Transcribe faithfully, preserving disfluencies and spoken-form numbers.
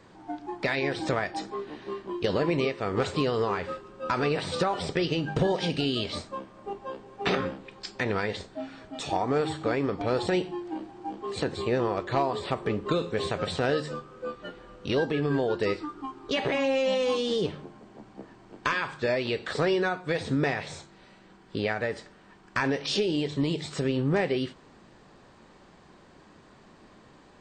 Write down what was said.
Gaius threat. You're living here for the rest of your life. I mean, you stop speaking Portuguese. Anyways, Thomas, Graham and Percy, since you and our cast have been good this episode, you'll be rewarded. Yippee! After you clean up this mess, he added, and the cheese needs to be ready